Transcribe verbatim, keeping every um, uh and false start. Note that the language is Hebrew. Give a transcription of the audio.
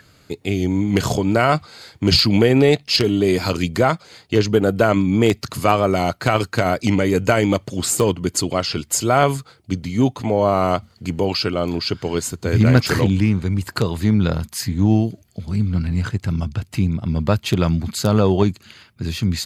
מכונה משומנת של הריגה, יש בן אדם מת כבר על הקרקע עם הידיים הפרוסות בצורה של צלב, בדיוק כמו הגיבור שלנו שפורס את הידיים שלו. אם מתחילים ומתקרבים לציור, רואים לו נניח את המבטים, המבט של המוצא להורג, וזה שמסתכל,